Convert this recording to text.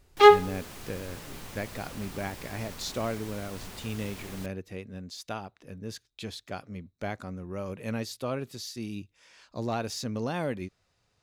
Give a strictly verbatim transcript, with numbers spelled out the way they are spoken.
and that uh, that got me back. I had started when I was a teenager to meditate and then stopped, and this just got me back on the road. And I started to see a lot of similarity.